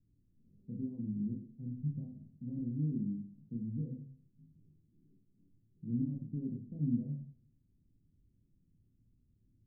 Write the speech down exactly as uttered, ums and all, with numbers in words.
to dwell on it and pick up one of these. Is this the Multi-Door Defender